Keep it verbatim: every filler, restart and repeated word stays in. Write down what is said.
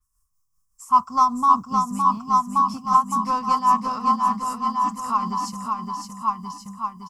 Saklanmam, saklanmam, saklanmam, hakikat gölgeler, gölgeler, gölgeler, kardeşim, kardeşim, kardeşim, kardeşim.